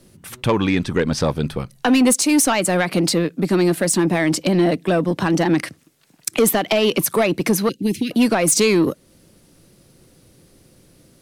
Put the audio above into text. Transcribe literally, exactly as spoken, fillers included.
totally integrate myself into it? I mean, there's two sides, I reckon, to becoming a first-time parent in a global pandemic. Is that A, it's great because with what you guys do,